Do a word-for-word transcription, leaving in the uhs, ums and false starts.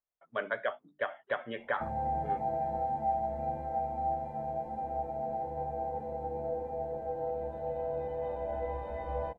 mình phải cập cập cập nhật cập. Ừ.